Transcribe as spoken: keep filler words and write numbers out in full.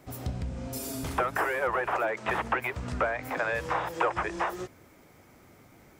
Don't create a red flag, just bring it back and then stop it.